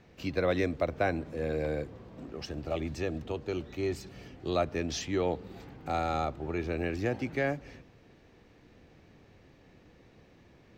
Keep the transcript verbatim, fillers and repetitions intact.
Aquí treballem, per tant, eh, o centralitzem tot el que és l'atenció a pobresa energètica,